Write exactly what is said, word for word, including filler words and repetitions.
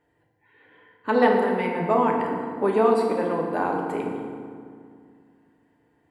Han lämnade mig med barnen och jag skulle rodda allting.